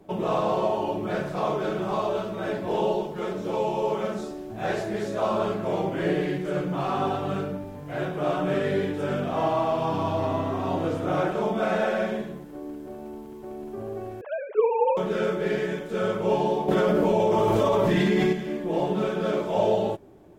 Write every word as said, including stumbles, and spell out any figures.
Blauw met gouden hallen, met wolken torens, hij kristallen, kometen, manen en planeten, alles draait om mij. Door de witte wolken, voor door die onder de golf.